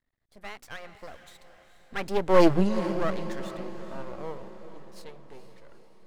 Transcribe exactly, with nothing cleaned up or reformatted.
To that I am pledged. My dear boy, we who are interested are all in the same danger.